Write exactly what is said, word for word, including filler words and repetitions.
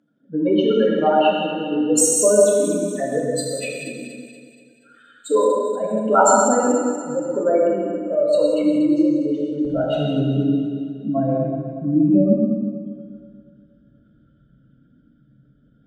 The nature of the interaction between the dispersed field and the dispersion field. So I can classify the colloidal uh, solution using the nature of the interaction between my medium